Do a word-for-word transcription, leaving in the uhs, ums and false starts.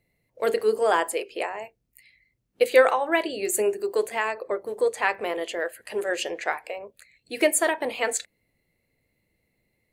or the Google Ads A P I. If you're already using the Google Tag or Google Tag Manager for conversion tracking, you can set up enhanced